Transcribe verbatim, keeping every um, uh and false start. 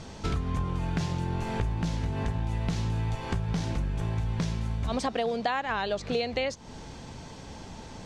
Vamos a preguntar a los clientes